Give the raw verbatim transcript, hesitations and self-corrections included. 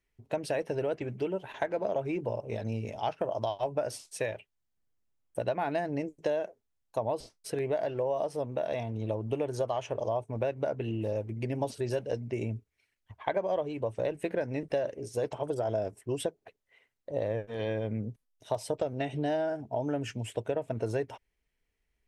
كام ساعتها دلوقتي بالدولار؟ حاجه بقى رهيبه، يعني عشر اضعاف بقى السعر. فده معناه ان انت كمصري بقى، اللي هو اصلا بقى يعني لو الدولار زاد عشر اضعاف، ما بالك بقى بال- بالجنيه المصري زاد قد ايه؟ حاجه بقى رهيبه. فهي الفكره ان انت ازاي تحافظ على فلوسك، آم، خاصه ان احنا عمله مش مستقره، فانت ازاي